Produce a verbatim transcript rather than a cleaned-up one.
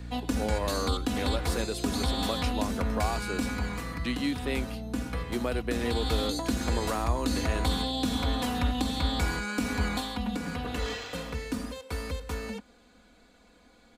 or, you know, let's say this was just a much longer process, do you think you might have been able to, to come around and